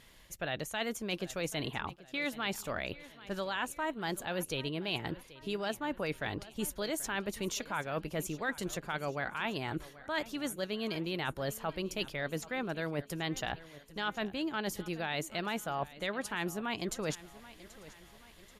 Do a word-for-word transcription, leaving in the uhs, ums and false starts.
But I decided to make a choice anyhow. Here's my story. For the last five months, I was dating a man. He was my boyfriend. He split his time between Chicago because he worked in Chicago where I am, but he was living in Indianapolis helping take care of his grandmother with dementia. Now, if I'm being honest with you guys and myself, there were times in my intuition